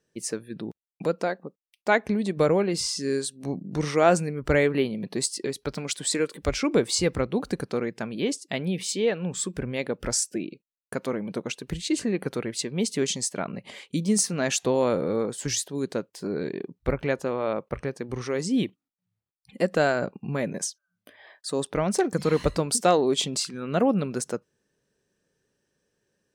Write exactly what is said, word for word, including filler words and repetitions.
имеется в виду. Вот так вот. Так люди боролись с буржуазными проявлениями. То есть, потому что в «Селедке под шубой» все продукты, которые там есть, они все, ну, супер-мега простые, которые мы только что перечислили, которые все вместе очень странные. Единственное, что э, существует от э, проклятого, проклятой буржуазии, это майонез. Соус провансаль, который потом стал очень сильно народным, достаточно